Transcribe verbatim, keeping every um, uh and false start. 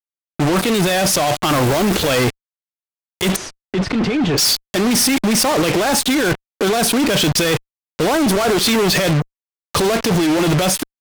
working his ass off on a run play, it's it's contagious. And we see we saw it like last year, or last week I should say, the Lions wide receivers had collectively one of the best